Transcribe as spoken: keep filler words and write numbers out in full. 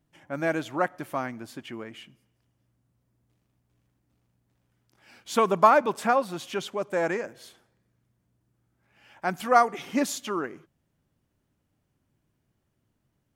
and that is rectifying the situation. So the Bible tells us just what that is. And throughout history,